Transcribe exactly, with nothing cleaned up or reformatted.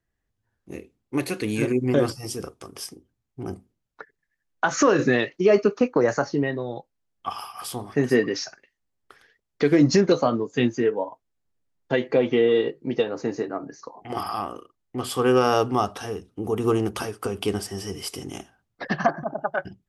え、まあちょっと緩めはい。の先生だったんですね。まあ、あ、そうですね。意外と結構優しめのああ、そうなん先ですか。生でしたね。逆に、淳太さんの先生は体育会系みたいな先生なんですか？ まあ、まあそれが、まあ体ゴリゴリの体育会系の先生でしてね。